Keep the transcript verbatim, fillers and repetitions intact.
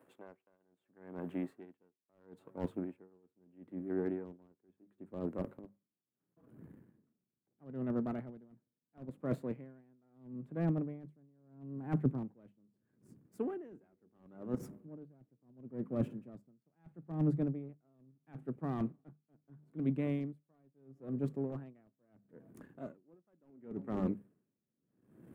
Snapchat and Instagram at G C H S Pirates. Also be sure to listen to G T V Radio and Live three sixty-five dot com. How we doing, everybody? How we doing? Elvis Presley here, and um, today I'm going to be answering your um, after prom questions. So what is after prom, Elvis? What is after prom? What a great question, Justin. So after prom is going to be um, after prom. It's going to be games, prizes, um, just a little hangout for after. Uh, what if I don't go to prom?